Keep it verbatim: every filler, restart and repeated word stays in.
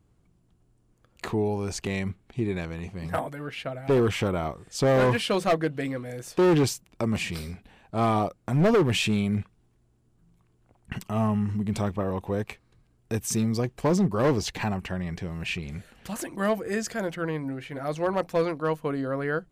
cool this game. He didn't have anything. No, they were shut out. They were shut out. So that just shows how good Bingham is. They're just a machine. Uh, another machine um, we can talk about real quick. It seems like Pleasant Grove is kind of turning into a machine. Pleasant Grove is kind of turning into a machine. I was wearing my Pleasant Grove hoodie earlier.